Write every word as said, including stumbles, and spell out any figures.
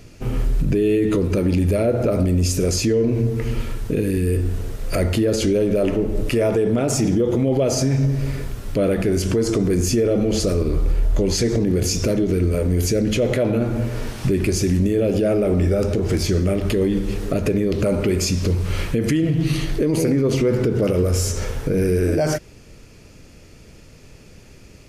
de contabilidad, administración, eh, aquí a Ciudad Hidalgo, que además sirvió como base para que después convenciéramos al Consejo Universitario de la Universidad Michoacana de que se viniera ya la unidad profesional que hoy ha tenido tanto éxito. En fin, hemos tenido suerte para las... Eh, las